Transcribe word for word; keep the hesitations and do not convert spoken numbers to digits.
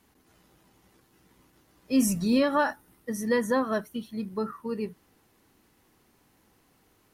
Izgiɣ ẓẓlaẓeɣ ɣef tikli n wakud ibedden.